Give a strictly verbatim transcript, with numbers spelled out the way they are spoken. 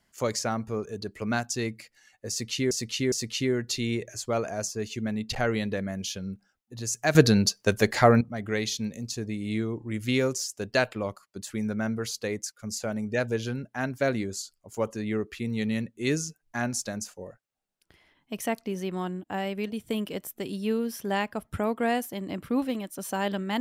for example, a diplomatic, a secure, secure security, as well as a humanitarian dimension. It is evident that the current migration into the E U reveals the deadlock between the member states concerning their vision and values of what the European Union is and stands for. Exactly, Simon. I really think it's the E U's lack of progress in improving its asylum management